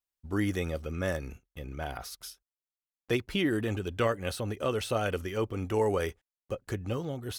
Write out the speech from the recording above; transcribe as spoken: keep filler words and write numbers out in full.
breathing of the men in masks. They peered into the darkness on the other side of the open doorway, but could no longer